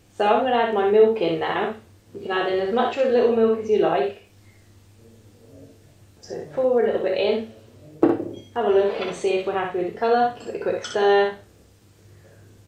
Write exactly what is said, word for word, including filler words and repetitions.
So I'm going to add my milk in now. You can add in as much or as little milk as you like. So pour a little bit in. Have a look and see if we're happy with the colour. Give it a quick stir.